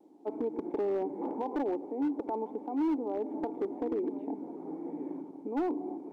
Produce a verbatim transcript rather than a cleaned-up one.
Вот некоторые вопросы, потому что со мной называется портрет царевича. Ну,